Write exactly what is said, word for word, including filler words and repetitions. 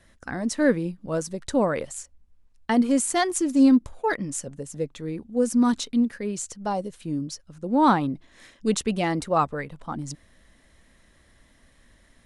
Clarence Hervey was victorious, and his sense of the importance of this victory was much increased by the fumes of the wine, which began to operate upon his